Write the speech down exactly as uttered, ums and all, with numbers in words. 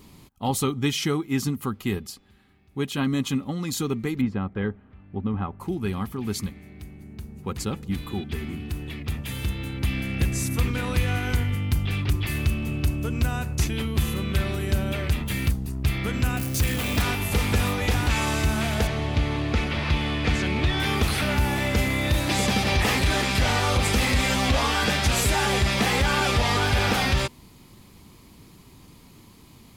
Also, this show isn't for kids, which I mention only so the babies out there will know how cool they are for listening. What's up, you cool baby? It's familiar, but not too familiar, but not too not familiar. It's a new craze. Hey, good girls, do you want it to say, hey, I wanna?